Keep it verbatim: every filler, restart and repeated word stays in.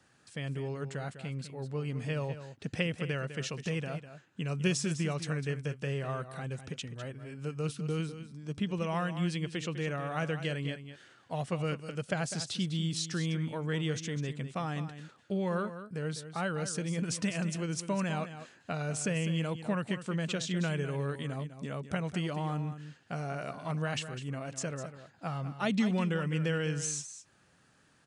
FanDuel or DraftKings or William Hill to pay for their official data. You know, this is the alternative that they are kind of pitching, right? Those, those, the people that aren't using official data are either getting it off of a, the fastest T V stream or radio stream they can find, or there's Ira sitting in the stands with his phone out, uh, saying, you know, corner kick for Manchester United, or you know, you know, penalty on uh, on Rashford, you know, et cetera. Um, I do wonder. I mean, there is.